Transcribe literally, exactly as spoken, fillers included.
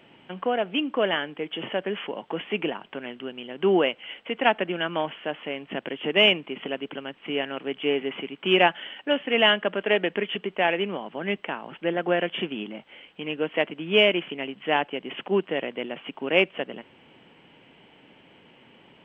Ancora vincolante il cessate il fuoco siglato nel duemiladue. Si tratta di una mossa senza precedenti. Se la diplomazia norvegese si ritira, lo Sri Lanka potrebbe precipitare di nuovo nel caos della guerra civile. I negoziati di ieri, finalizzati a discutere della sicurezza della